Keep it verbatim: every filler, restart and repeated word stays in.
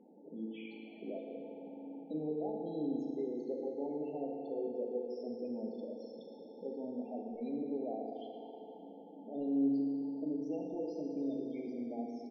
each level. And what that means is that we're going to have codes that look something like this. We're going to have name to the left, and an example of something that we use in Rust